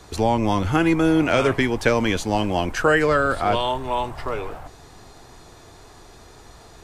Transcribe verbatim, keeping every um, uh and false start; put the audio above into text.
It's long, long honeymoon. Uh, Other people tell me it's long, long trailer. It's I, long, long trailer.